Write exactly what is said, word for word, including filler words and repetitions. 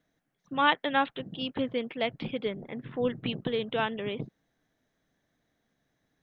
smart enough to keep his intellect hidden and fool people into underestimating